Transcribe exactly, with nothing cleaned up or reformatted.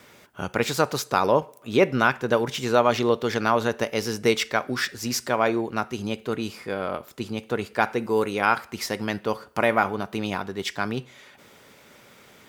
Prečo sa to stalo? Jednak teda určite zavážilo to, že naozaj tie SSDčka už získavajú na tých niektorých, v tých niektorých kategóriách, tých segmentoch prevahu nad tými há dé déčkami.